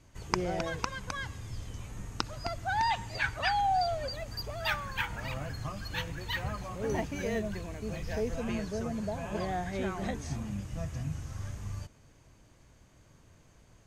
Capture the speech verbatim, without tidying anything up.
Yeah. Come on, come on, come on. He is doing a good job. Chasing him and bringing him back. Yeah, hey, that's...